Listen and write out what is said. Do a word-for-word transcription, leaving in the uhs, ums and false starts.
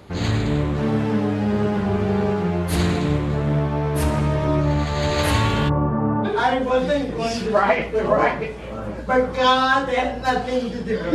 I wasn't going to right, right. But God had nothing to do.